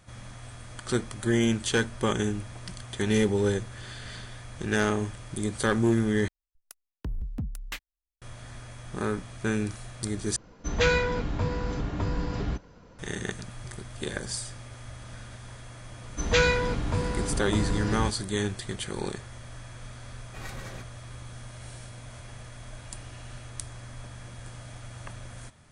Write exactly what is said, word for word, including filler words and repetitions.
click the green check button to enable it, and now you can start moving your uh, then you can just and click yes. You can start using your mouse again to control it.